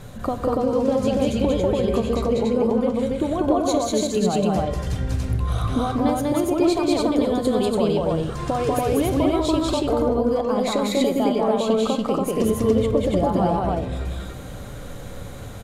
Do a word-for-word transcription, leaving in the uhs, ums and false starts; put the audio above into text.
তোমার বর্ষার সৃষ্টি হয়। ঘটনা স্কুলের সামনে সামনে জড়িয়ে পড়ে পড়ে পরে শিক্ষক আশ্বাস দিলে তারপর শিক্ষক স্কুলে প্রবেশ করতে দেওয়া হয়।